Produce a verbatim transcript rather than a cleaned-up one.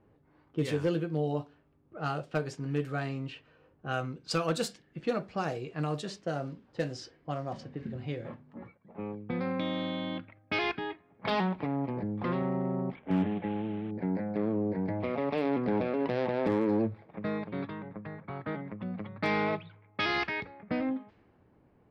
Gives yeah. you a little bit more uh, focus in the mid-range. Um, so I'll just, if you want to play, and I'll just um, turn this on and off so people can hear it.